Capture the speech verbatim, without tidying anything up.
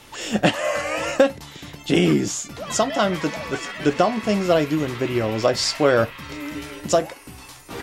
Jeez. Sometimes the, the, the dumb things that I do in videos, I swear. It's like,